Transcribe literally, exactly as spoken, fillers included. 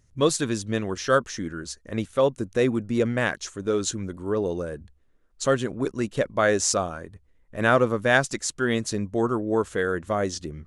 Most of his men were sharpshooters, and he felt that they would be a match for those whom the guerrilla led. Sergeant Whitley kept by his side, and out of a vast experience in border warfare advised him,